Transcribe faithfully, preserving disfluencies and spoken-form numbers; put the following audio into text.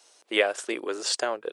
The athlete was astounded.